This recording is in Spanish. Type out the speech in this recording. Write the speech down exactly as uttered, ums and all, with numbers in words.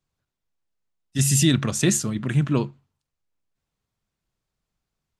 Sí, sí, sí, el proceso. Y por ejemplo,